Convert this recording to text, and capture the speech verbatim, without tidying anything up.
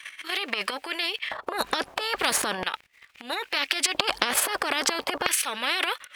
Delivery ବେଗକୁ ନେଇ ମୁଁ ଅତି ପ୍ରସନ୍ନ। ମୋ ପ୍ୟାକେଜଟି ଆଶା କରାଯାଉଥିବା ସମୟର